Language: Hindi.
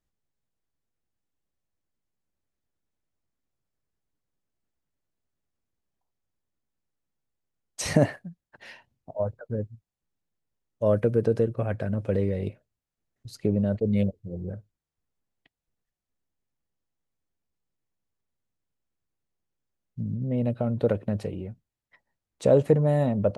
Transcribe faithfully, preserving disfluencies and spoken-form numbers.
ऑटो पे ऑटो पे तो तेरे को हटाना पड़ेगा ही, उसके बिना तो नहीं होगा। मेन अकाउंट तो रखना चाहिए। चल फिर मैं बता